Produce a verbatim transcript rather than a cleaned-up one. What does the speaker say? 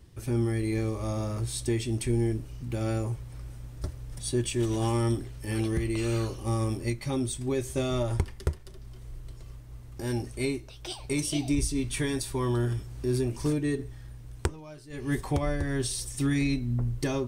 F M radio, uh, station tuner dial, set your alarm and radio. Um, it comes with uh, an A C D C transformer is included. Otherwise, it requires three